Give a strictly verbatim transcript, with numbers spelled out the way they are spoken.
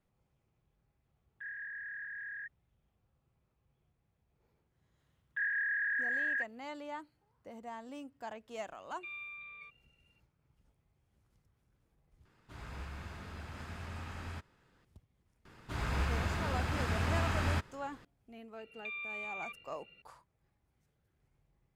Ja liike neljä. Tehdään linkkari kierrolla. Jos haluat hiukan helpotuttua, niin voit laittaa jalat koukkuun.